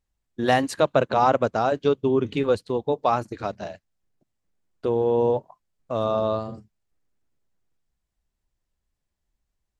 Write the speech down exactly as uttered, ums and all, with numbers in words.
Lens का प्रकार बता जो दूर की वस्तुओं को पास दिखाता है। तो आ,